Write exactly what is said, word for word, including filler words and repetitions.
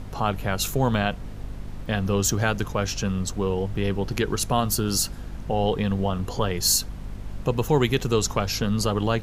podcast format, and those who had the questions will be able to get responses all in one place. But before we get to those questions, I would like